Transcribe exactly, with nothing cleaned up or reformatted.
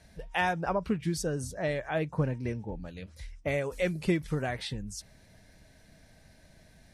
um ama producers ayikhona kule ngoma le M K Productions